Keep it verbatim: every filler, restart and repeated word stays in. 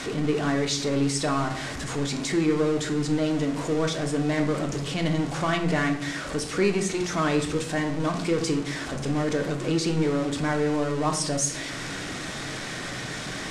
In the Irish Daily Star, the forty-two-year-old who was named in court as a member of the Kinahan crime gang was previously tried but found not guilty of the murder of eighteen-year-old Mariora Rostas